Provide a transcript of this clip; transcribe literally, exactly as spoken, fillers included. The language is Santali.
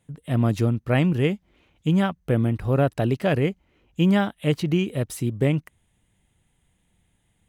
ᱮᱢᱟᱡᱚᱱ ᱯᱨᱟᱭᱤᱢ ᱨᱮ ᱤᱧᱟᱜ ᱯᱮᱢᱮᱱᱴ ᱦᱚᱨᱟ ᱛᱟᱹᱞᱤᱠᱟ ᱨᱮ ᱤᱧᱟᱜ ᱮᱭᱤᱪᱰᱤᱮᱯᱷᱥᱤ ᱵᱮᱝᱠ